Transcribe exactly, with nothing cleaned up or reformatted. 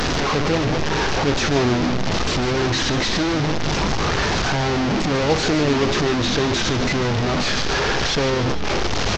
put in, which one nearly speaks to you. Um, you'll also know which ones don't speak to you as much. So